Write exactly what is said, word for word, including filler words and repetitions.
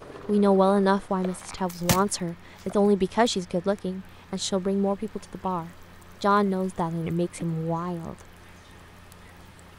We know well enough why Missus Travels wants her. It's only because she's good looking, and she'll bring more people to the bar. John knows that, and it makes him wild.